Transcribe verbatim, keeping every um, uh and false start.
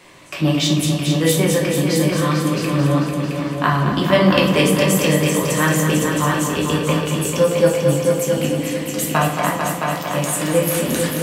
connections into this. There's a connection they can't ignore. Um, even if there's distance or time space apart, they can still feel connected to you despite that. Okay, so let's see.